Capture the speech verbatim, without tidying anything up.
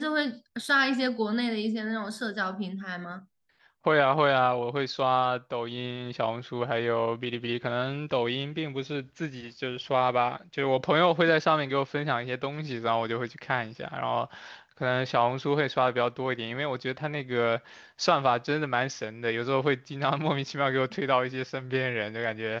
是会刷一些国内的一些那种社交平台吗？会啊会啊，我会刷抖音、小红书，还有哔哩哔哩。可能抖音并不是自己就是刷吧，就是我朋友会在上面给我分享一些东西，然后我就会去看一下。然后可能小红书会刷的比较多一点，因为我觉得它那个算法真的蛮神的，有时候会经常莫名其妙给我推到一些身边人，就感觉